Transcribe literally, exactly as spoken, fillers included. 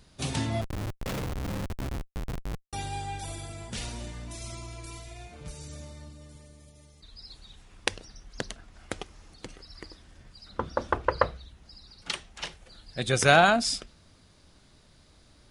اجازه است؟